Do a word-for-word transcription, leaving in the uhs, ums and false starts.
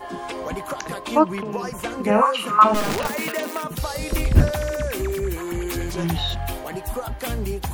Окей, давай мало.